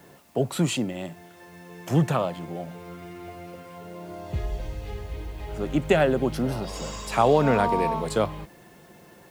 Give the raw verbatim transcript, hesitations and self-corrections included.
옥수심에 불타가지고 그래서 입대하려고 줄 섰어요. 자원을 하게 되는 거죠.